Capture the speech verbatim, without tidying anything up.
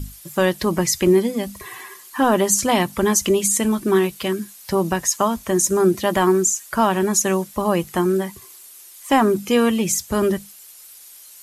för tobaksspinneriet hördes släpornas gnissel mot marken, tobaksfatens muntra dans, kararnas rop och hojtande. Femtio lispund